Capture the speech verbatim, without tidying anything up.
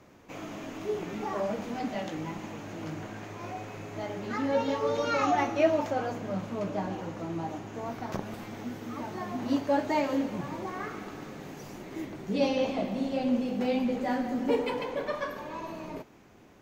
cuma cari nasi. Dari video dia वो तो हमारा क्या वो सरस शो चालू तो हमारा ये करता है वो ये डी एंड डी बैंड चालू